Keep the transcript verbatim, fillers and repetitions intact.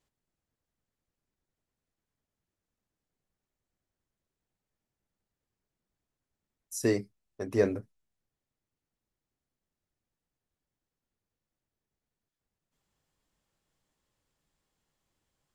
Sí, entiendo.